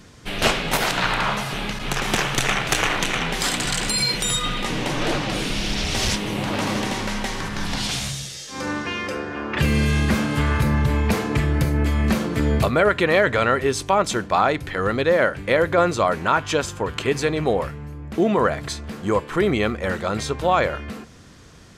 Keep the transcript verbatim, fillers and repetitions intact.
American Airgunner is sponsored by Pyramyd Air. Airguns are not just for kids anymore. Umarex, your premium airgun supplier.